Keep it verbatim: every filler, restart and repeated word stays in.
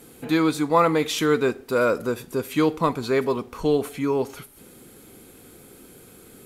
Do is we want to make sure that uh, the, the fuel pump is able to pull fuel th